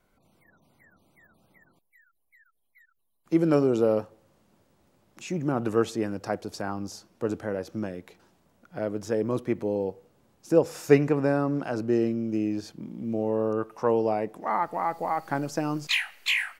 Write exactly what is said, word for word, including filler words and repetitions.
Even though there's a huge amount of diversity in the types of sounds birds of paradise make, I would say most people still think of them as being these more crow-like, quack, quack, quack kind of sounds.